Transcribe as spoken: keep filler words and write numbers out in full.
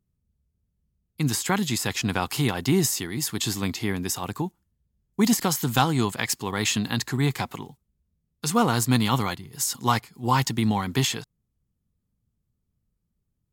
In the strategy section of our Key Ideas series, which is linked here in this article, we discuss the value of exploration and career capital, as well as many other ideas, like why to be more ambitious.